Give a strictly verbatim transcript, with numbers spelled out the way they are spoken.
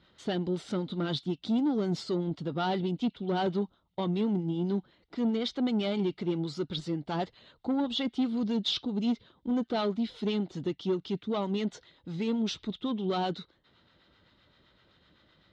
Sample São Tomás de Aquino lançou um trabalho intitulado Ó Meu Menino, que nesta manhã lhe queremos apresentar com o objetivo de descobrir um Natal diferente daquele que atualmente vemos por todo o lado.